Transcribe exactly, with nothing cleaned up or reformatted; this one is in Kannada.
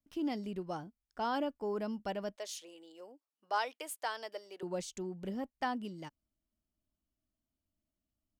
ಇಕ್ಕಿನಲ್ಲಿರುವ ಕಾರಕೋರಂ ಪರ್ವತಶ್ರೇಣಿಯು ಬಾಲ್ಟಿಸ್ತಾನದಲ್ಲಿರುವಷ್ಟು ಬೃಹತ್ತಾಗಿಲ್ಲ.